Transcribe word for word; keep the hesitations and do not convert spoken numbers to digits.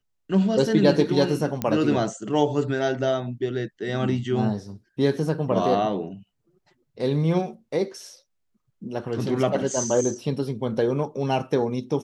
No jugaste Entonces en ese píllate, píllate Pokémon esta de los comparativa. demás. Rojo, esmeralda, violeta, eh, Mm, Nada amarillo. de eso. Píllate esta comparativa. Wow. El Mew X, la Con colección tu Scarlet and Violet lápiz. ciento cincuenta y uno, un arte bonito,